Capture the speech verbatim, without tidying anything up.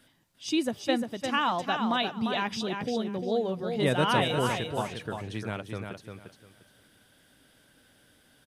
She's a femme fatale that might be actually pulling the wool over his eyes. Yeah, that's a horseshit plot description. She's not a femme fatale.